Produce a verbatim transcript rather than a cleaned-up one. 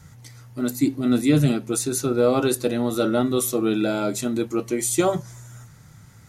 Buenos, buenos días. En el proceso de ahora estaremos hablando sobre la acción de protección.